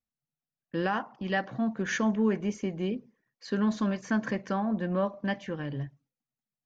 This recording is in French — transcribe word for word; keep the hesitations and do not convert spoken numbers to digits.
Là, il apprend que Chambaud est décédé, selon son médecin traitant, de mort naturelle.